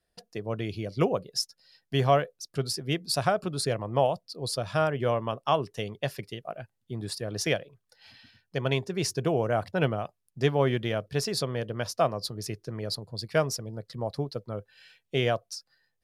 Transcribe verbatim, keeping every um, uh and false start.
det var det helt logiskt. Vi har producer- vi, så här producerar man mat och så här gör man allting effektivare. Industrialisering. Det man inte visste då och räknade med, det var ju det, precis som med det mesta annat som vi sitter med som konsekvenser med klimathotet nu, är att